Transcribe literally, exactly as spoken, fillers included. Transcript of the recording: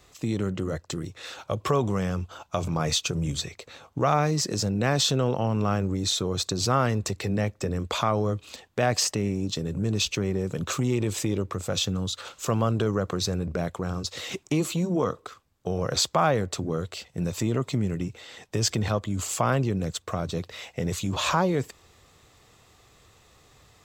Theater Directory, a program of Maestra Music. RISE is a national online resource designed to connect and empower backstage and administrative and creative theater professionals from underrepresented backgrounds. If you work or aspire to work in the theater community, this can help you find your next project. And if you hire th-